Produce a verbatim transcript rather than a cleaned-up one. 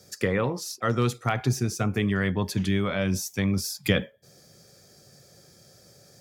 scales. Are those practices something you're able to do as things get